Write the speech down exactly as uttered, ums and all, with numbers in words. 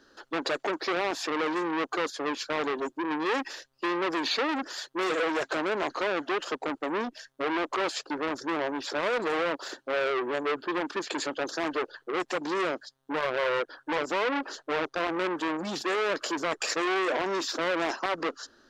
Donc la concurrence sur la ligne low cost sur Israël, elle est diminuée, c'est une mauvaise chose, mais euh, il y a quand même encore d'autres compagnies euh, low cost qui vont venir en Israël. D'ailleurs, euh, il y en a de plus en plus qui sont en train de rétablir leur, euh, leur vol. On parle même de Wizz Air qui va créer en Israël un hub